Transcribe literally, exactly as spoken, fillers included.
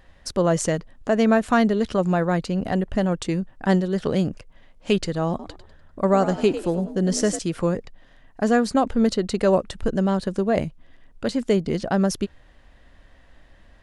Possible, I said, that they might find a little of my writing, and a pen or two, and a little ink. Hated art, or rather hateful, the necessity for it, as I was not permitted to go up to put them out of the way. But if they did, I must be